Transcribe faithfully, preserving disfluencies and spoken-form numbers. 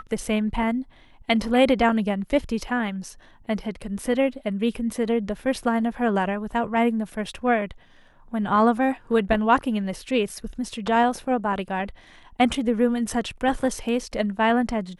the same pen, and laid it down again fifty times, and had considered and reconsidered the first line of her letter without writing the first word, when Oliver, who had been walking in the streets with Mister Giles for a bodyguard, entered the room in such breathless haste and violent agitation